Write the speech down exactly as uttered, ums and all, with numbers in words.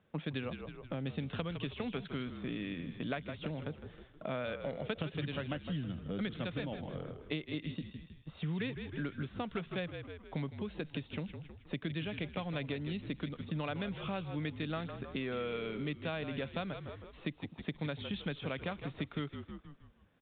On le fait déjà. Euh, mais c'est une très bonne question parce que c'est, c'est la question en fait. Euh, en, en fait, on le fait déjà. Pragmatisme. Euh, non, mais tout, tout à fait. Euh... Et, et si, si vous voulez, le, le simple fait qu'on me pose cette question, c'est que déjà quelque part on a gagné. C'est que si dans la même phrase vous mettez Lynx et euh, Meta et les GAFAM, c'est, c'est qu'on a su se mettre sur la carte et c'est que